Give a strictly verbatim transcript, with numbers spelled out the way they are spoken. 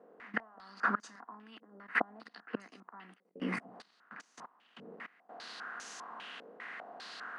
Vowels, which are only allophonic, appear in parentheses.